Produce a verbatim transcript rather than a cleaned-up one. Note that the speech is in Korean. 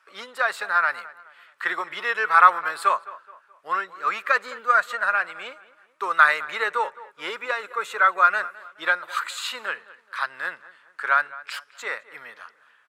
인자하신 하나님, 그리고 미래를 바라보면서 오늘 여기까지 인도하신 하나님이 또 나의 미래도 예비할 것이라고 하는 이런 확신을 갖는 그러한 축제입니다.